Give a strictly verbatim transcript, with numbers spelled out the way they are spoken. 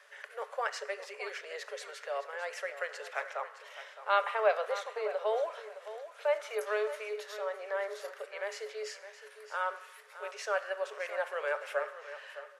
Not quite so big as it usually is, Christmas card. My A three printer's packed up. Um, however, this will be in the hall. Plenty of room for you to sign your names and put your messages. Um, we decided there wasn't really enough room out the front.